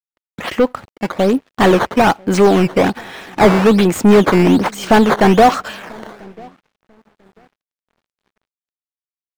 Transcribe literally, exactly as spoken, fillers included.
Schluck, okay, alles klar, so ungefähr. Also so ging es mir zumindest. Ich fand es dann doch